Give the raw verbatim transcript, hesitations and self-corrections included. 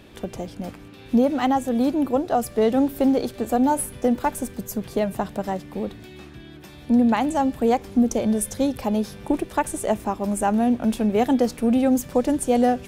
Technik. Neben einer soliden Grundausbildung finde ich besonders den Praxisbezug hier im Fachbereich gut. In gemeinsamen Projekten mit der Industrie kann ich gute Praxiserfahrungen sammeln und schon während des Studiums potenzielle